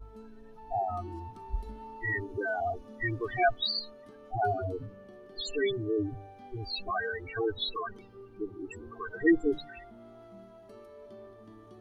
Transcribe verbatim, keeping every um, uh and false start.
um, and, uh, and perhaps uh, strangely inspiring short story with each recorder. Here's this